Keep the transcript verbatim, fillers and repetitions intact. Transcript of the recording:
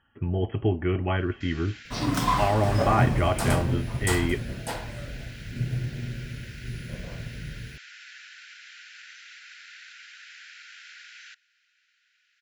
multiple good wide receivers are on bye. Josh Downs is a